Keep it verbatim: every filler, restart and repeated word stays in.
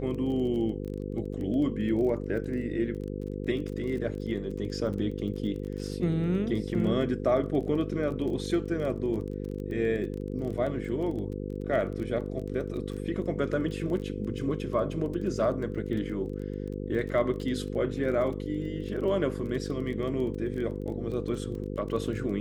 quando o clube ou o atleta, ele, ele tem que ter hierarquia, né? Ele tem que saber quem que, sim, quem sim. que manda e tal. E, pô, quando o treinador, o seu treinador é, não vai no jogo, cara, tu já completa, tu fica completamente desmotivado, desmobilizado, né, para aquele jogo. E acaba que isso pode gerar o que gerou, né? O Fluminense, se eu não me engano, teve algumas atuações ruins